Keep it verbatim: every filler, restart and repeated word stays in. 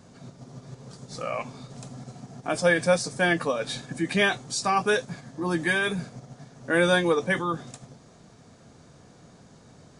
So that's how you test the fan clutch. If you can't stop it really good or anything with a paper